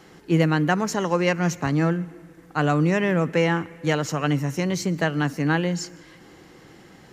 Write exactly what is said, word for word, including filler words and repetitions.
Y demandamos al Gobierno español, a la Unión Europea y a las organizaciones internacionales